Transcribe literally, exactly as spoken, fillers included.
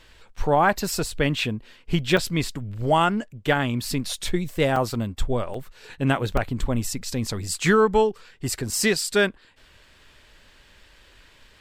Prior to suspension, he just missed one game since two thousand twelve, and that was back in twenty sixteen. So he's durable, he's consistent.